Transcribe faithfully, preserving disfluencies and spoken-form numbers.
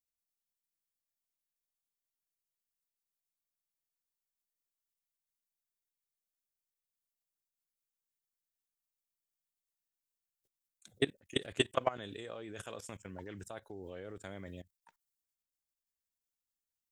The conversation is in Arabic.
أكيد أكيد أكيد طبعًا الAI دخل أصلًا في المجال بتاعكم وغيّره تمامًا يعني.